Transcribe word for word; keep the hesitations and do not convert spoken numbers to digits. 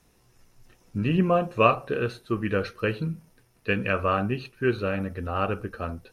Niemand wagte es zu widersprechen, denn er war nicht für seine Gnade bekannt.